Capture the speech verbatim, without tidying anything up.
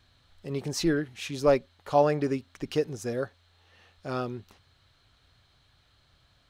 And you can see her, she's like calling to the, the kittens there. Um,